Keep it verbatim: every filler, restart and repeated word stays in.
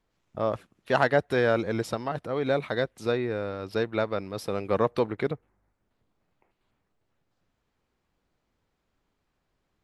اه، في حاجات اللي سمعت قوي، اللي هي الحاجات زي زي بلبن مثلا، جربته قبل كده.